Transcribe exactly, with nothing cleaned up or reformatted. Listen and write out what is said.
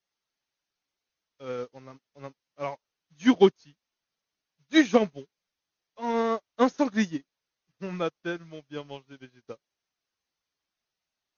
Euh, on a, on a, alors, du rôti, du jambon, un, un sanglier. On a tellement bien mangé, Vegeta.